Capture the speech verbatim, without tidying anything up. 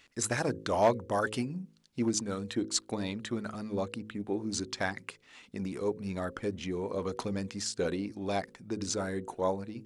"Is that a dog barking?" he was known to exclaim to an unlucky pupil whose attack in the opening arpeggio of a Clementi study lacked the desired quality.